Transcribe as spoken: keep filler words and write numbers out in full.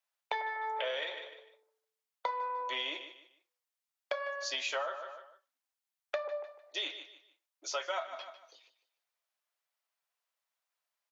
A, B, C sharp, D. Just like that.